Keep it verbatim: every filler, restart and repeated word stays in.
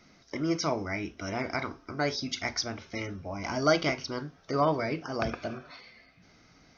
I mean, it's alright, but I, I don't, I'm not a huge X-Men fanboy. I like X-Men. They're alright. I like them.